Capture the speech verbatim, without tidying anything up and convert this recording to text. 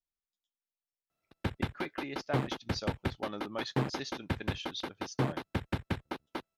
He quickly established himself as one of the most consistent finishers of his time.